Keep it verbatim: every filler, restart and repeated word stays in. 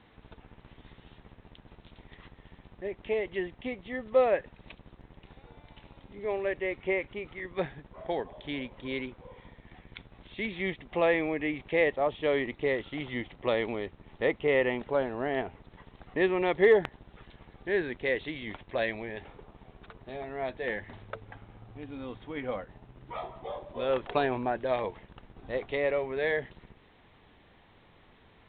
That cat just kicked your butt. You gonna let that cat kick your butt? Poor kitty kitty. She's used to playing with these cats. I'll show you the cat she's used to playing with. That cat ain't playing around. This one up here, this is a cat she's used to playing with. That one right there. This is a little sweetheart. Loves playing with my dog. That cat over there,